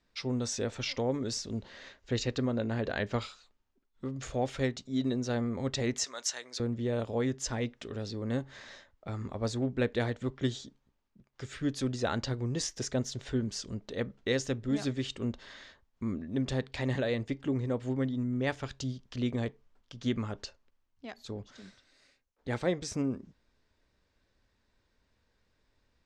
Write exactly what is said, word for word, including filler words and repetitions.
schon, dass er verstorben ist und vielleicht hätte man dann halt einfach im Vorfeld ihn in seinem Hotelzimmer zeigen sollen, wie er Reue zeigt oder so, ne? Ähm, aber so bleibt er halt wirklich gefühlt so dieser Antagonist des ganzen Films und er, er ist der Ja. Bösewicht und mm, nimmt halt keinerlei Entwicklung hin, obwohl man ihm mehrfach die Gelegenheit gegeben hat. Ja, So. stimmt. Ja, war ein bisschen